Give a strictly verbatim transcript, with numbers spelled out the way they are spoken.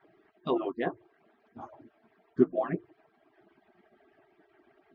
Hello again. Uh, good morning.